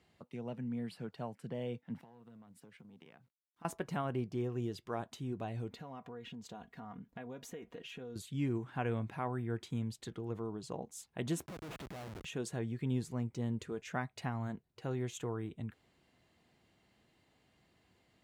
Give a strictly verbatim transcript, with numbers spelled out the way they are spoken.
at the Eleven Mears Hotel today and follow them on social media. Hospitality Daily is brought to you by hotel operations dot com, my website that shows you how to empower your teams to deliver results. I just published a guide that shows how you can use LinkedIn to attract talent, tell your story, and